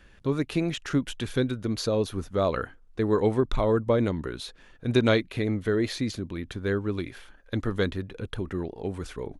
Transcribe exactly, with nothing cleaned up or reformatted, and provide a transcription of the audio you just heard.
Though the king's troops defended themselves with valor, they were overpowered by numbers, and the night came very seasonably to their relief, and prevented a total overthrow.